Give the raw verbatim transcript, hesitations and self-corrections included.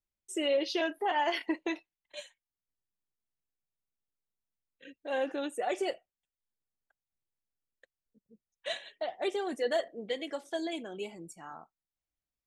谢生菜，呃，对不起，而且呃而且我觉得你的那个分类能力很强，